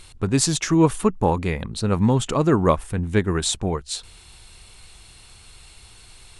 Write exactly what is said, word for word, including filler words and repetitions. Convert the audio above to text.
but this is true of football games and of most other rough and vigorous sports.